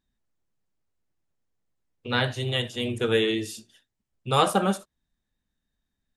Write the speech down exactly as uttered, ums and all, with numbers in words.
Nadinha de inglês. Nossa, mas